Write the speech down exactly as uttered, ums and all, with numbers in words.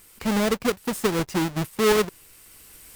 Connecticut facility before